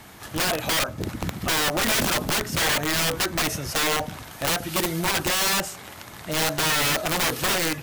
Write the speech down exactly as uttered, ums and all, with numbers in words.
light at heart. Uh, we're using a brick saw here, a brick mason saw, and after getting more gas and uh, another blade,